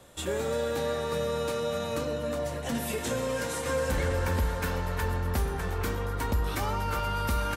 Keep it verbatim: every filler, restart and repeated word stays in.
And the future is good.